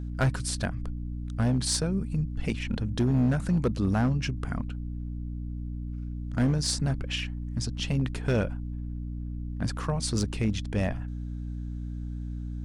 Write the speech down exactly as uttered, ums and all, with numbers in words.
I could stamp. I am so impatient of doing nothing but lounge about. I am as snappish as a chained cur, as cross as a caged bear.